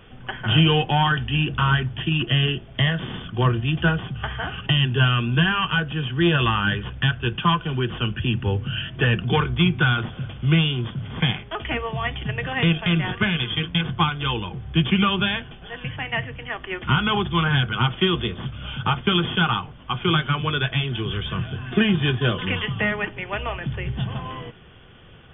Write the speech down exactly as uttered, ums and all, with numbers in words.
Uh-huh. G O R D I T A S, Gorditas. Uh-huh. And um, now I just realized, after talking with some people, that Gorditas means fat. Okay, well, why don't you, let me go ahead and in, find in out. In Spanish, in Españolo. Did you know that? Let me find out who can help you. I know what's going to happen. I feel this. I feel a shutout. I feel like I'm one of the angels or something. Please just help me. You can just bear with me. One moment, please.